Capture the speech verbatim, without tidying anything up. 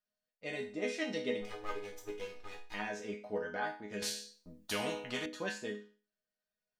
In addition to getting him running into the game plan as a quarterback, because don't get it twisted,